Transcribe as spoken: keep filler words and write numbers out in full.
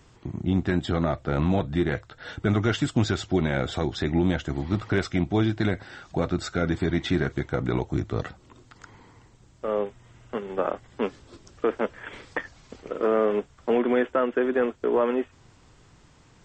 intenționată, în mod direct. Pentru că știți cum se spune sau se glumește, cu cât cresc impozitele, cu atât scade fericirea pe cap de locuitor. Uh, da. Uh, în ultimă instanță, evident că oamenii